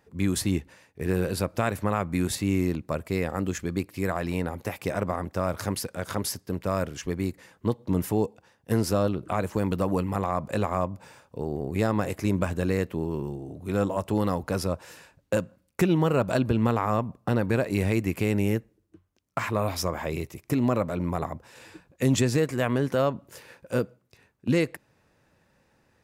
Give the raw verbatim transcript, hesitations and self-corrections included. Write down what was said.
بي يو سي. اذا بتعرف ملعب بي يو سي الباركيه عنده شبابيك كتير عاليين، عم تحكي أربعة امتار خمس خمس ست امتار شبابيك، نط من فوق انزل، اعرف وين بضوي الملعب، العب. وياما اكلين بهدلات وللقطونه وكذا كل مره بقلب الملعب. انا برايي هيدي كانت احلى لحظه بحياتي، كل مره بقلب الملعب. انجازات اللي عملتها ليك